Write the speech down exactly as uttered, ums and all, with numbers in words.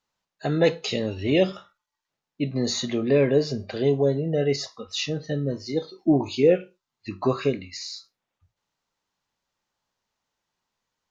Am wakken diɣ i d-neslul arraz n tɣiwanin ara yesqedcen tamaziɣt ugar deg wakal-is.